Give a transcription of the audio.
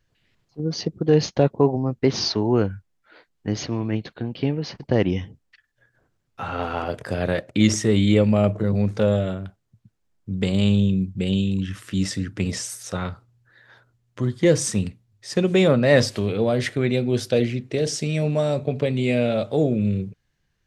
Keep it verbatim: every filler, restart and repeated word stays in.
Se você pudesse estar com alguma pessoa nesse momento, com quem você estaria? Ah, cara, isso aí é uma pergunta bem, bem difícil de pensar. Porque assim, sendo bem honesto, eu acho que eu iria gostar de ter assim uma companhia ou um